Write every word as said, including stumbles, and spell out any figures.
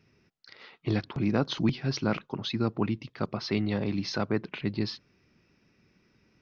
En la actualidad su hija es la reconocida política paceña Elizabeth Reyes Llano.